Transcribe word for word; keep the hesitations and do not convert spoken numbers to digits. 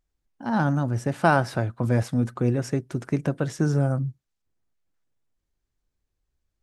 Ah, não, vai ser fácil. Eu converso muito com ele, eu sei tudo que ele tá precisando.